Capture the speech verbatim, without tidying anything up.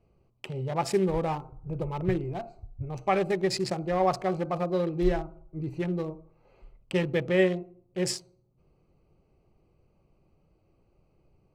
que ya va siendo hora de tomar medidas. ¿No os parece que si Santiago Abascal se pasa todo el día diciendo que el P P es